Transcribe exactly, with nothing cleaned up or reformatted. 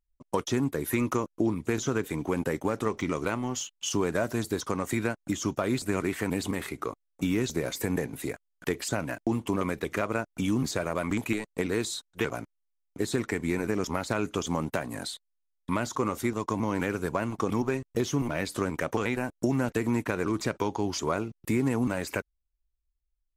ochenta y cinco, un peso de cincuenta y cuatro kilogramos, su edad es desconocida, y su país de origen es México. Y es de ascendencia texana, un tunometecabra, y un sarabambiquie, él es, Devan. Es el que viene de los más altos montañas. Más conocido como Ener Devan con V, es un maestro en capoeira, una técnica de lucha poco usual, tiene una estatura